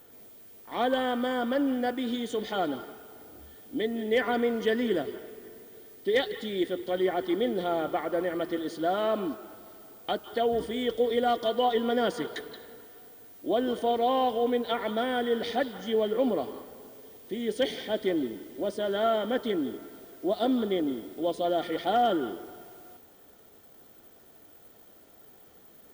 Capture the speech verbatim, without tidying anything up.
على ما من به سبحانه من نعم جليلة تأتي في الطليعة منها بعد نعمة الإسلام التوفيق إلى قضاء المناسك والفراغ من أعمال الحج والعمرة في صحة وسلامة وأمن وصلاح حال.